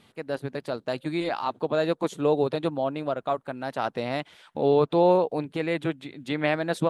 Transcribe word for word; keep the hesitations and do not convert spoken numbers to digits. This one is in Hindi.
के दस बजे तक चलता है, क्योंकि आपको पता है जो कुछ लोग होते हैं जो मॉर्निंग वर्कआउट करना चाहते हैं वो तो उनके लिए जो जिम है, मैंने सुबह